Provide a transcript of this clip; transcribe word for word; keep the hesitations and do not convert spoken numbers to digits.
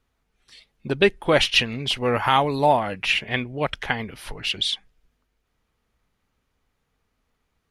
The big questions were how large and what kind of forces.